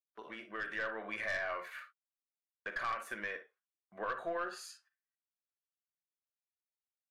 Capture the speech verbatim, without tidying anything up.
we, we're there where we have the consummate workhorse,